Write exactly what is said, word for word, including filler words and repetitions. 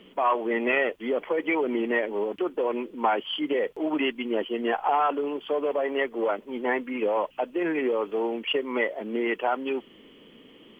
ပါဝင်တဲ့ဒီအဖွဲ့ချုပ်အနေနဲ့ဟိုတွတ်တော်မှာရှိတဲ့ဥပဒေပညာရှင်များအားလုံးစောစောပိုင်းနဲ့ကိုကညှိနှိုင်းပြီးတော့အသင့်လျော်ဆုံးဖြစ်မဲ့အနေအထားမျိုး